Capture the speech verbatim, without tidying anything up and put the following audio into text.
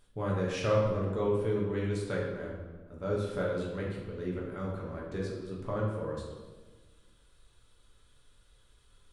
Why, they're sharper than a goldfield real estate map, and those fellas make you believe an alkali desert was a pine forest.